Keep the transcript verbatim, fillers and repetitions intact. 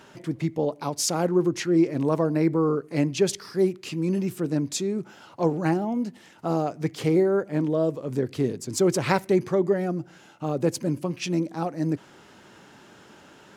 with people outside River Tree and love our neighbor and just create community for them too around uh, the care and love of their kids. And so it's a half-day program uh, that's been functioning out in the